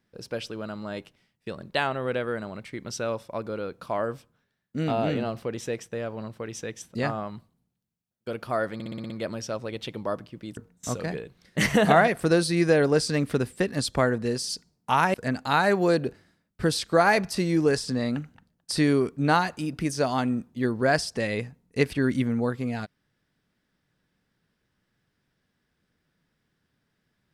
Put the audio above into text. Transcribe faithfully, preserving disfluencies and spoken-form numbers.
especially when I'm like feeling down or whatever and I want to treat myself, I'll go to Carve. Mm-hmm. Uh, you know, on forty-sixth, they have one on forty-sixth. Yeah. Um, go to Carve and, and get myself like a chicken barbecue pizza. It's okay. So good. All right. For those of you that are listening for the fitness part of this, I and I would prescribe to you listening to not eat pizza on your rest day if you're even working out.